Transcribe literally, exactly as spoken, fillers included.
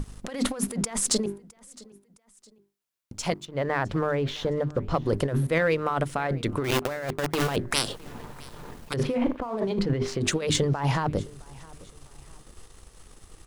But it was the destiny, attention and admiration of the public in a very modified degree wherever he might be. He had fallen into this situation by habit.